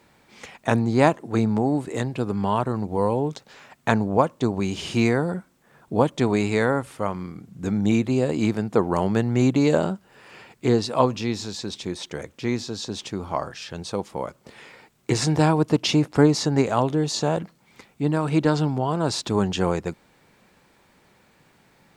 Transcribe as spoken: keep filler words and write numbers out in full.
And yet we move into the modern world, and what do we hear? What do we hear from the media, even the Roman media, is, oh, Jesus is too strict, Jesus is too harsh, and so forth. Isn't that what the chief priests and the elders said? You know, he doesn't want us to enjoy the